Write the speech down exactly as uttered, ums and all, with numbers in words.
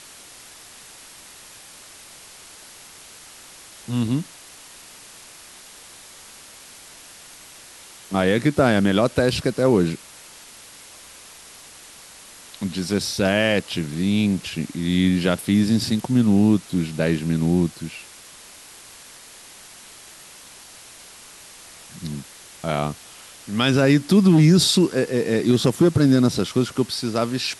Uhum. Aí é que tá, é a melhor teste que até hoje. Dezessete, vinte e já fiz em cinco minutos, dez minutos. Hum, É. Mas aí tudo isso, é- é- é, eu só fui aprendendo essas coisas porque eu precisava